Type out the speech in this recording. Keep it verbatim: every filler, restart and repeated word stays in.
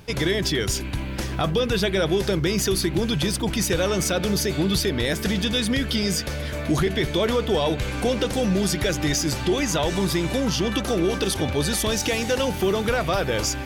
Imigrantes. A banda já gravou também seu segundo disco, que será lançado no segundo semestre de dois mil e quinze. O repertório atual conta com músicas desses dois álbuns em conjunto com outras composições que ainda não foram gravadas.